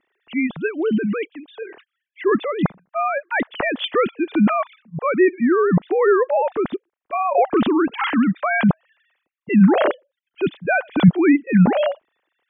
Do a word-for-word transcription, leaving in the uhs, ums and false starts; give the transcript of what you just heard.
Geez, that women might consider. Sure, Tony. Uh, I can't stress this enough, but if your employer offers, uh, offers a retirement plan, enroll. Just that simply, enroll.